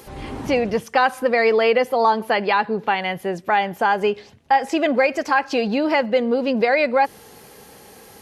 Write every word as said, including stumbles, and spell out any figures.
To discuss the very latest alongside Yahoo Finance's Brian Sozzi. Uh, Stephen, great to talk to you. You have been moving very aggressively